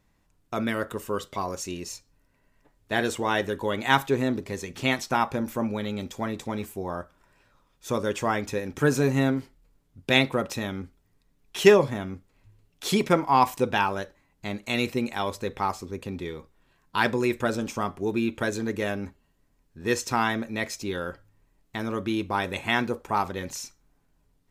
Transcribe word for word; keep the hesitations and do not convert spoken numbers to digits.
America First policies. That is why they're going after him, because they can't stop him from winning in twenty twenty-four. So they're trying to imprison him, bankrupt him, kill him, keep him off the ballot, and anything else they possibly can do. I believe President Trump will be president again this time next year, and it'll be by the hand of Providence.